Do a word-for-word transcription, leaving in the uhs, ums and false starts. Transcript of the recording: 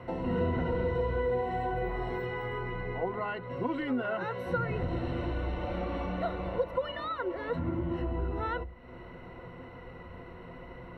All right, who's in there? I'm sorry. What's going on? Uh, I'm